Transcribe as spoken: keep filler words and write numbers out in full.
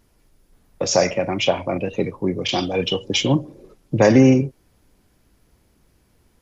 و سعی کردم شهروند خیلی خوبی باشم برای جفتشون، ولی